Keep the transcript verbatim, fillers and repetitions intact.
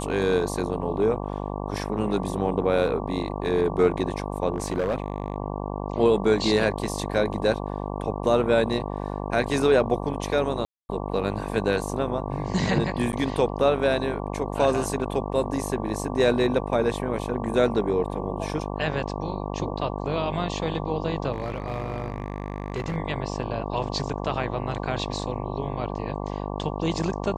e, sezonu oluyor. Kuşburnu da bizim orada bayağı bir e, bölgede çok fazlasıyla var. O bölgeye herkes çıkar gider toplar ve hani herkes de ya bokunu çıkarmadan toplar hani affedersin ama hani düzgün toplar ve hani çok fazlasıyla topladıysa birisi diğerleriyle paylaşmaya başlar. Güzel de bir ortam oluşur. Evet, bu çok tatlı ama şöyle bir olayı da var. Aa, dedim ya mesela avcılıkta hayvanlar karşı bir sorumluluğum var diye. Toplayıcılıkta